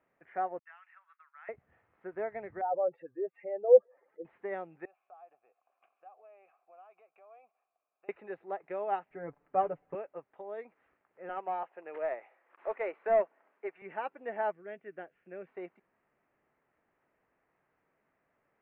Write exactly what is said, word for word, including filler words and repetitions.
to travel downhill to the right. So they're going to grab onto this handle and stay on this side of it. That way, when I get going, they can just let go after about a foot of pulling, and I'm off and away. Okay, so if you happen to have rented that snow safety